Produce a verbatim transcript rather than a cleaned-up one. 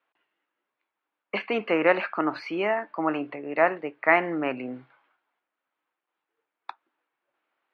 Esta integral es conocida como la integral de Cahen-Mellin.